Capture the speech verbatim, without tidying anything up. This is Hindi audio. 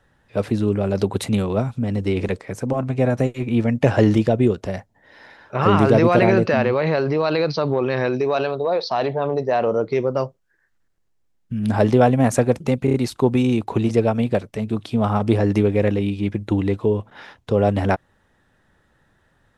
या फिजूल वाला तो कुछ नहीं होगा, मैंने देख रखा है सब। और मैं कह रहा था एक इवेंट हल्दी का भी होता है, हाँ हल्दी का हल्दी भी वाले करा के तो लेते तैयार है हैं। भाई, हल्दी वाले के तो सब बोल रहे हैं, हल्दी वाले में तो भाई सारी फैमिली तैयार हो रखी है, बताओ। हम्म, हल्दी वाले में ऐसा करते हैं, फिर इसको भी खुली जगह में ही करते हैं, क्योंकि वहाँ भी हल्दी वगैरह लगेगी, फिर दूल्हे को थोड़ा नहला